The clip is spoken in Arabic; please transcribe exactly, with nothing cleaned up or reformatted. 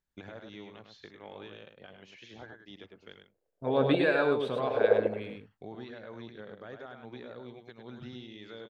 الهري ونفس المواضيع، يعني مش فيش حاجة جديدة في الفيلم. هو بيئة قوي بصراحة يعني. وبيئة قوي، بعيد عن انه بيئة قوي، ممكن نقول دي زي